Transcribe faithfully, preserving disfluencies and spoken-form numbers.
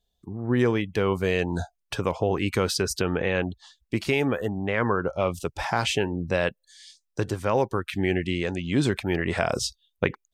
really dove in to the whole ecosystem and became enamored of the passion that the developer community and the user community has. Like